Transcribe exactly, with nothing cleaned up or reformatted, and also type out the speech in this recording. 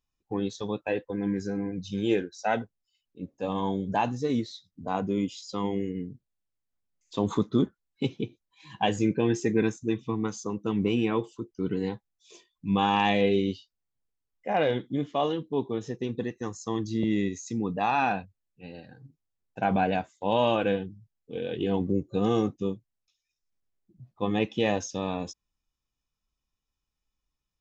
Com isso eu vou estar economizando dinheiro, sabe? Então, dados é isso. Dados são, são o futuro. Assim como a segurança da informação também é o futuro, né? Mas, cara, me fala um pouco, você tem pretensão de se mudar, é, trabalhar fora, é, em algum canto? Como é que é a sua...